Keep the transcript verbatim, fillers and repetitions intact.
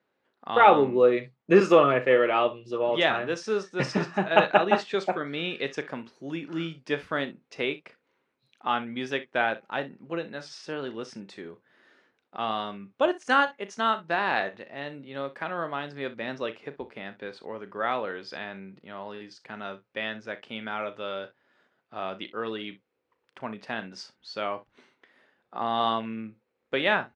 Probably. Um, this is one of my favorite albums of all yeah, time. Yeah, this is, this is uh, at least just for me, it's a completely different take on music that I wouldn't necessarily listen to. Um, but it's not it's not bad. And, you know, it kind of reminds me of bands like Hippocampus or the Growlers and, you know, all these kind of bands that came out of the uh, the early twenty tens. So, um, but yeah,